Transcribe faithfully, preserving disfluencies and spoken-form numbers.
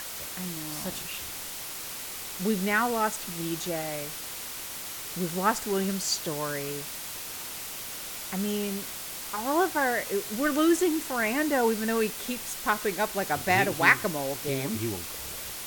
I know. Such a sh- We've now lost V J. We've lost William's story. I mean, all of our... We're losing Ferrando, even though he keeps popping up like a bad he, whack-a-mole game. He, he won't go away.